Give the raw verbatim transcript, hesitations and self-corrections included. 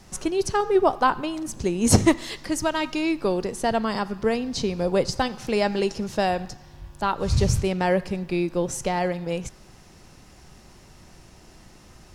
Can you tell me what that means, please? Because when I Googled, it said I might have a brain tumour, which thankfully Emily confirmed that was just the American Google scaring me.